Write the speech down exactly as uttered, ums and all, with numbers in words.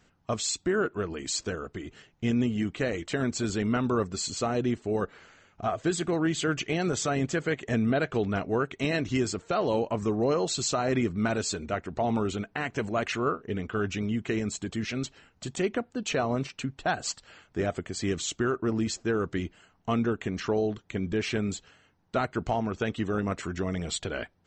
of spirit release therapy in the U K. Terence is a member of the Society for uh, Physical Research and the Scientific and Medical Network, and he is a fellow of the Royal Society of Medicine. Doctor Palmer is an active lecturer in encouraging U K institutions to take up the challenge to test the efficacy of spirit release therapy under controlled conditions. Doctor Palmer, thank you very much for joining us today.